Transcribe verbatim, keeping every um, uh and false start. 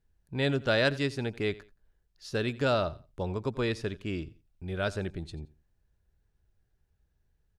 నేను తయారు చేసిన కేక్ సరిగ్గా పొంగకపోయేసరికి నిరాశనిపించింది.